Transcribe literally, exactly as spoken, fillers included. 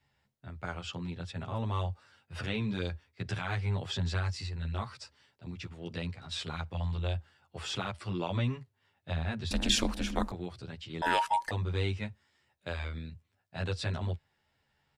En parasomnie, dat zijn allemaal vreemde gedragingen of sensaties in de nacht. Dan moet je bijvoorbeeld denken aan slaapwandelen of slaapverlamming. Uh, dus dat je 's ochtends wakker wordt en dat je je lijf niet kan bewegen. Um, uh, dat zijn allemaal